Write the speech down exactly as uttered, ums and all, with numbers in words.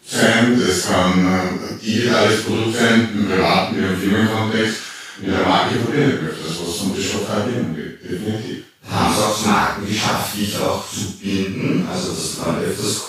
sein, das kann ein digitales Produkt sein, im privaten, im Firmenkontext, mit der Marke verbindet wird, das was um die Shop-Verbindung geht, definitiv. Haben Sie auch Marken geschafft, die auch zu binden, also dass man öfters